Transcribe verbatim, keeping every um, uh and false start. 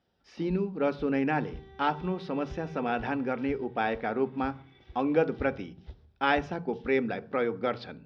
सिनु र सुनैनाले आफ्नो समस्या समाधान गर्ने उपायका रूपमा अंगदप्रति आयशाको प्रेमलाई प्रयोग गर्छन्।